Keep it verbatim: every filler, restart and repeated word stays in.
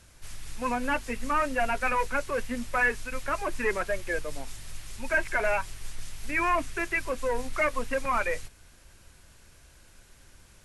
ものになってしまうんじゃなかろうかと心配するかもしれませんけれども、昔から美を捨ててこそ浮かぶ瀬もあれ、